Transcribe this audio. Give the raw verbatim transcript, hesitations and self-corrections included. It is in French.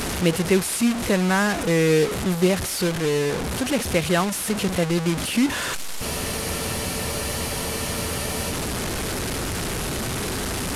mais tu étais aussi tellement euh, ouverte sur euh, toute l'expérience que tu avais vécue.